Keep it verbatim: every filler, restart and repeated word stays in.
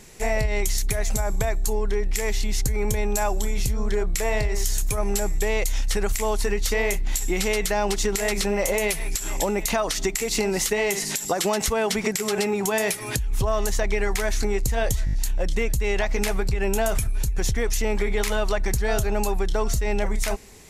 Eggs, scratch my back, pull the dress. She screaming out, "We's you the best." From the bed to the floor to the chair, your head down with your legs in the air. On the couch, the kitchen, the stairs. Like one twelve, we could do it anywhere. Flawless, I get a rush from your touch. Addicted, I can never get enough. Prescription, girl, your love like a drug, and I'm overdosing every time.